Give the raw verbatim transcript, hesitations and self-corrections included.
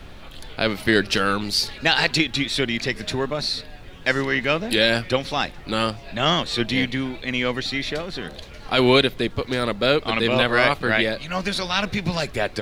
I have a fear of germs. Now, do, do, so do you take the tour bus everywhere you go then? Yeah. Don't fly? No. No. So do yeah. you do any overseas shows? Or? I would if they put me on a boat, but on they've boat, never right, offered right. yet. You know, there's a lot of people like that, though.